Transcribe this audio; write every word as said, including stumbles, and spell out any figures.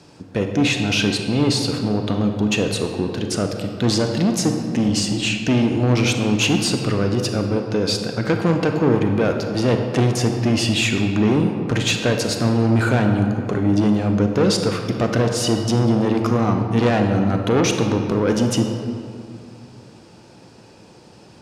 пять тысяч на шесть месяцев, ну вот оно и получается около тридцатки. То есть за тридцать тысяч ты можешь научиться проводить эй би-тесты. А как вам такое, ребят, взять тридцать тысяч рублей, прочитать основную механику проведения эй би-тестов и потратить все деньги на рекламу? Реально на то, чтобы проводить